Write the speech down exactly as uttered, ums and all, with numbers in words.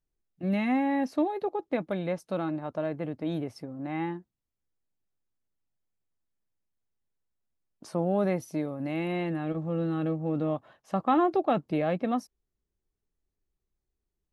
ねえ、そういうとこってやっぱりレストランで働いてるといいですよね。そうですよね。なるほどなるほど。魚とかって焼いてます？